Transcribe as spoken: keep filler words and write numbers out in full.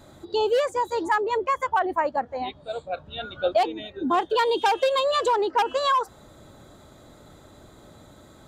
KVS जैसे exam भी हम कैसे क्वालिफाई करते हैं? एक तरफ भर्तियां निकलती नहीं, भर्तियां निकलती नहीं है, जो निकलती हैं उस